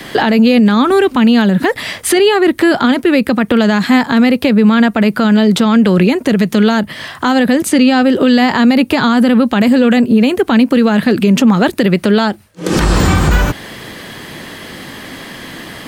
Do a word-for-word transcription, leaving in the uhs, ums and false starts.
அடங்கிய நானூறு பணியாளர்கள் சிரியாவிற்கு அனுப்பி வைக்கப்பட்டுள்ளதாக அமெரிக்க விமானப்படை கர்னல் ஜான் டோரியன் தெரிவித்துள்ளார். அவர்கள் சிரியாவில் உள்ள அமெரிக்க ஆதரவு படைகளுடன் இணைந்து பணிபுரிவார்கள் என்றும் அவர் தெரிவித்துள்ளார்.